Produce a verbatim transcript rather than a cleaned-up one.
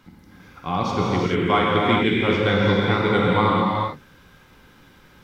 asked if he would invite defeated presidential candidate Mark